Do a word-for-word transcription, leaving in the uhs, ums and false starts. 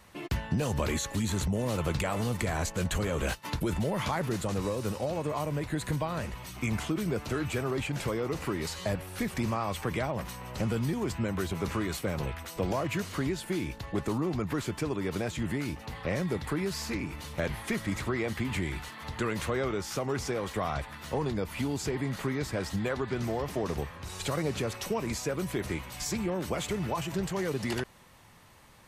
Nobody squeezes more out of a gallon of gas than Toyota, with more hybrids on the road than all other automakers combined, including the third-generation Toyota Prius at fifty miles per gallon, and the newest members of the Prius family, the larger Prius V, with the room and versatility of an S U V, and the Prius C at fifty-three M P G. During Toyota's summer sales drive, owning a fuel-saving Prius has never been more affordable, starting at just twenty-seven fifty. See your Western Washington Toyota dealer.